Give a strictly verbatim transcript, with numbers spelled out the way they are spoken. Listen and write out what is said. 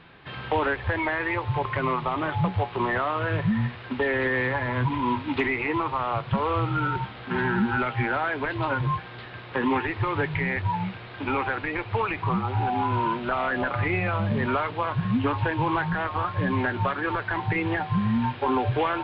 por este medio, porque nos dan esta oportunidad de, de eh, dirigirnos a toda la ciudad y bueno, el, el municipio, de que los servicios públicos, la energía, el agua. Yo tengo una casa en el barrio La Campiña, por lo cual